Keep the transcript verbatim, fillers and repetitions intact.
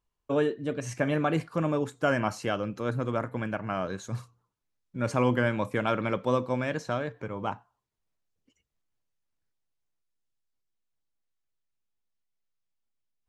Luego, yo qué sé, es que a mí el marisco no me gusta demasiado, entonces no te voy a recomendar nada de eso. No es algo que me emociona. A ver, me lo puedo comer, ¿sabes? Pero va.